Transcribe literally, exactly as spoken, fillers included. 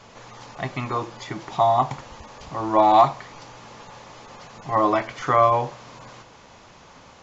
I can go to pop, or rock, or electro,